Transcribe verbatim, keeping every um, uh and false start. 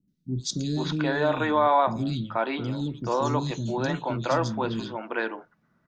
Busqué de arriba abajo, cariño, y todo lo que pude encontrar fue su sombrero.